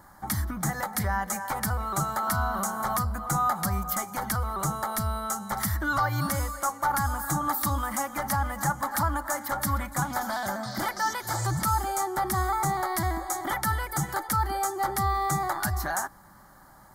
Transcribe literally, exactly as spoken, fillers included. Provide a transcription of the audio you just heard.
भेले प्यार के रोग तो होई छै गे लोग लइले तो परान सुन सुन है गे जान जब खन कै छ चूड़ी कंगना रे डोले जब तो तोरे अंगना रे डोले जब तो तोरे अंगना अच्छा